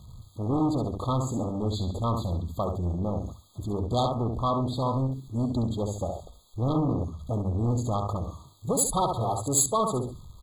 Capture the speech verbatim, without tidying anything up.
Marines are the constant on mission counter to fighting the night. If you're adaptable problem solving, you do just that. Learn more at Marines dot com. This podcast is sponsored